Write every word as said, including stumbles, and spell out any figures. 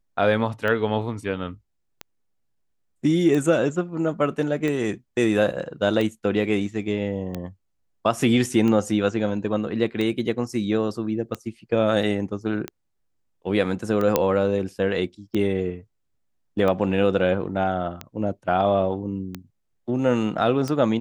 a demostrar cómo funcionan. Sí, esa, esa fue una parte en la que te da, da la historia que dice que va a seguir siendo así, básicamente, cuando ella cree que ya consiguió su vida pacífica, eh, entonces obviamente seguro es obra del ser X que le va a poner otra vez una, una traba, un, un, algo en su camino